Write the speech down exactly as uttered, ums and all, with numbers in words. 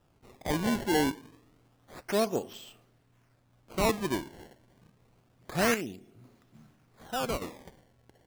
are usually struggles, tragedy, pain, heartache,